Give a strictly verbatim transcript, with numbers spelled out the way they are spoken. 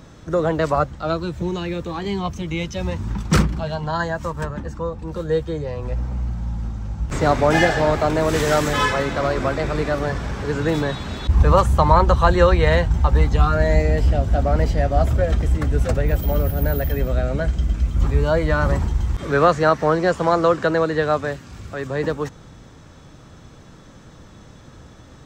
दो घंटे बाद अगर कोई फ़ोन आ गया तो आ जाएंगे आपसे डी एच ए में, अगर ना आया तो फिर इसको इनको लेके ही जाएंगे। यहाँ पहुँच गया वहाँ उतारने वाली जगह में, भाई का भाई बाल्टियाँ खाली कर रहे हैं बिजली में। तो बस सामान तो खाली हो गया है, अभी जा रहे हैं साहबान शहबाज पे किसी दूसरे भाई का सामान उठाना है, लकड़ी वगैरह ना, उधर ही जा रहे हैं। बस यहाँ पहुँच गए सामान लोड करने वाली जगह पे, अभी भाई से पूछ